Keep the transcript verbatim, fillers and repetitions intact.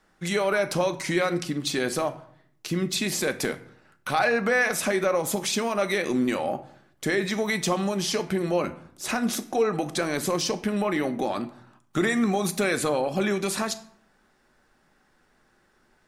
육 개월에 더 귀한 김치에서 김치 세트, 갈배 사이다로 속 시원하게 음료, 돼지고기 전문 쇼핑몰 산수골 목장에서 쇼핑몰 이용권, 그린 몬스터에서 헐리우드 사십